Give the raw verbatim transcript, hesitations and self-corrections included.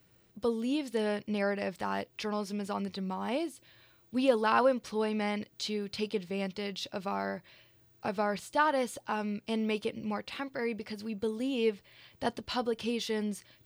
believe the narrative that journalism is on the demise, we allow employment to take advantage of our of our status um, and make it more temporary because we believe that the publications